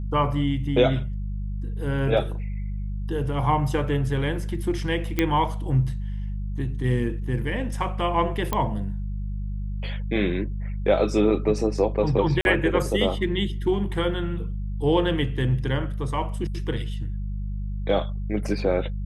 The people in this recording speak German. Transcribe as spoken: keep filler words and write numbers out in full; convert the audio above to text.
Da die, die, Ja, äh, ja, da, da haben sie ja den Zelensky zur Schnecke gemacht und der, der, der Vance hat da angefangen. mhm. Ja, also das ist auch das, Und, was und ich der hätte meinte, das dass er da, sicher nicht tun können, ohne mit dem Trump das abzusprechen. ja, mit Sicherheit.